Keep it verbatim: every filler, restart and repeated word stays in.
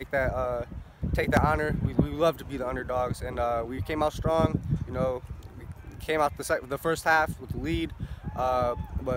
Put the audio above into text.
Take that, uh, take that honor. We, we love to be the underdogs, and uh, we came out strong. You know, we came out the, the first half with the lead, uh, but